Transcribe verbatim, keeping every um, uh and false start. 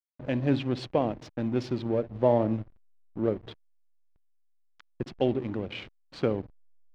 and his response. And this is what Vaughan wrote. It's Old English, so